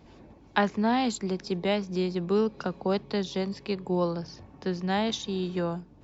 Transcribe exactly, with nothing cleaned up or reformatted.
А знаешь, для тебя здесь был какой-то женский голос. Ты знаешь ее?